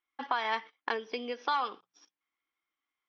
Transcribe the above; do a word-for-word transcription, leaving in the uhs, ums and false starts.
fire and singing songs.